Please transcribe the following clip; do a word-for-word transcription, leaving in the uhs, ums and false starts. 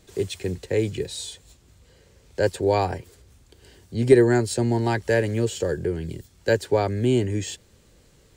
It's contagious. That's why. You get around someone like that and you'll start doing it. That's why men who